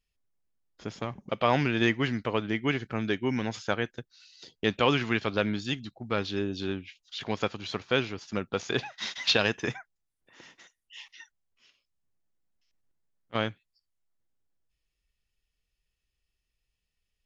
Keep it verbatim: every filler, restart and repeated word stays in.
C'est ça. Bah, par exemple, les Lego, j'ai eu une période de Lego, j'ai fait plein de Lego, maintenant ça s'arrête. Il y a une période où je voulais faire de la musique, du coup, bah, j'ai j'ai- j'ai commencé à faire du solfège, ça s'est mal passé, j'ai arrêté. Ouais.